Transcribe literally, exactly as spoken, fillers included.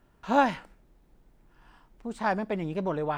เฮ้ยผู้ชายไม่เป็นอย่างนี้กันหมดเลยวะ